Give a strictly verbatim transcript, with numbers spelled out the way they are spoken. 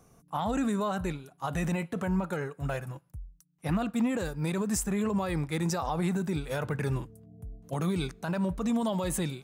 ആ ഒരു വിവാഹത്തിൽ അദ്ദേഹത്തിന് എട്ട് പെൺമക്കൾ ഉണ്ടായിരുന്നു. എന്നാൽ പിന്നീട് നിരവധി സ്ത്രീകളുമായും ഗെരിഞ്ച അവിഹിതത്തിൽ ഏർപ്പെട്ടിരുന്നു. ഒടുവിൽ തന്റെ മുപ്പത്തിമൂന്നാം വയസ്സിൽ